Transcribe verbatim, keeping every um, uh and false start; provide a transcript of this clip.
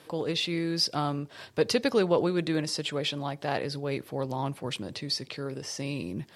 issues. Um, but typically what we would do in a situation like that is wait for law enforcement to secure the scene.